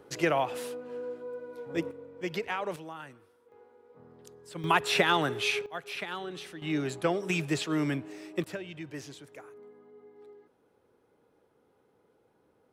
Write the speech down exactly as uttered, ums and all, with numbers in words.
get off. They, they get out of line. So my challenge, our challenge for you is don't leave this room and, until you do business with God.